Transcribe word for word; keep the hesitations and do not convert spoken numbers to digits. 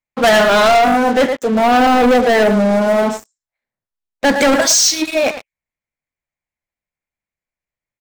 だよな、ベッドな、嫌だよな。だって私、